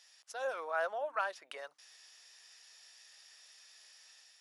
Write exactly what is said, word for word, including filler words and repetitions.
So, I am all right again.